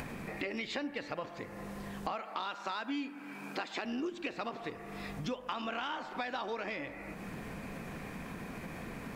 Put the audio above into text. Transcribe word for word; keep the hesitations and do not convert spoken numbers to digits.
tension के सबब से और आसाबी तशन्नुज के सबब से जो अमराज पैदा हो रहे हैं,